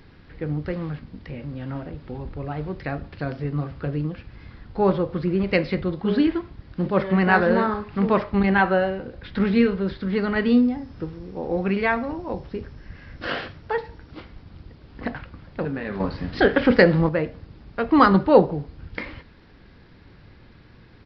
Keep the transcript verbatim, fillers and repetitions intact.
porque eu não tenho, mas tem a minha nora, e pôr lá e vou trazer nove bocadinhos, cozo ou cozidinho, tem de ser tudo cozido, não posso comer nada, não, não posso comer nada estrugido, estrugido nadinha, ou, ou grelhado ou cozido. Mas, também é bom assim. Sustento-me bem, comando pouco.